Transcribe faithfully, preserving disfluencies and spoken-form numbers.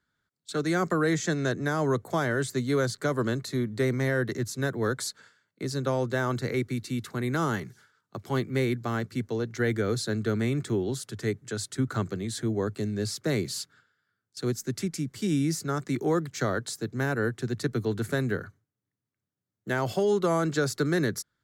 So the operation that now requires the U S government to demerd its networks isn't all down to A P T twenty-nine, a point made by people at Dragos and Domain Tools, to take just two companies who work in this space. So it's the T T Ps, not the org charts, that matter to the typical defender. Now hold on just a minute.